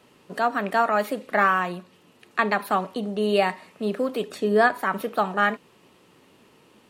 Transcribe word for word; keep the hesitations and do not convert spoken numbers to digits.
เก้าพันเก้าร้อยสิบ รายอันดับสองอินเดียมีผู้ติดเชื้อสามสิบสองล้าน